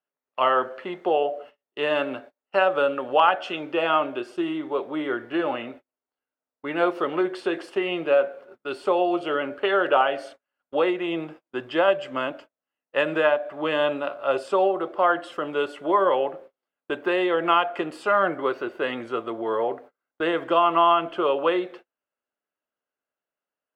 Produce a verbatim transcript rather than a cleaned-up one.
are people in heaven watching down to see what we are doing. We know from Luke sixteen that the souls are in paradise waiting the judgment, and that when a soul departs from this world, that they are not concerned with the things of the world. They have gone on to await